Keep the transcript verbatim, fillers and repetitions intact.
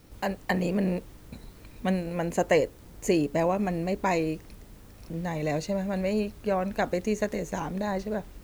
อันอันนี้มันมันมันสเตจสี่แปลว่ามันไม่ไปไหนแล้วใช่ไหมมันไม่ย้อนกลับไปที่สเตจสามได้ใช่ป่ะ